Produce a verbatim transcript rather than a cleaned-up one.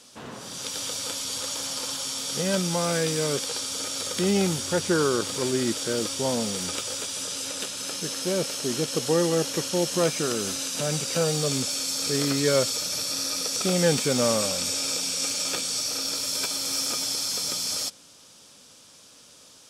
And my uh, steam pressure relief has blown. Success, we get the boiler up to full pressure. Time to turn them, the uh, steam engine on.